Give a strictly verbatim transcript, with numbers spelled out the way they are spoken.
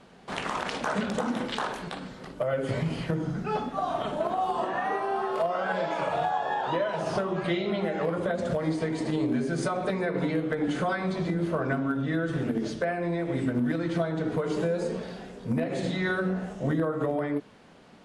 All right, thank you. All right. Yeah, so gaming at OdaFest twenty sixteen. This is something that we have been trying to do for a number of years. We've been expanding it. We've been really trying to push this. Next year, we are going